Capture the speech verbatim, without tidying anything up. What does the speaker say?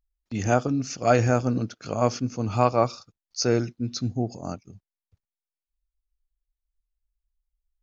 Die Herren, Freiherren und Grafen von Harrach zählten zum Hochadel.